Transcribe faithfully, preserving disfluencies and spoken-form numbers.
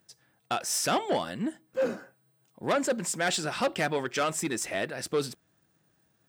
Uh, someone runs up and smashes a hubcap over John Cena's head. I suppose it's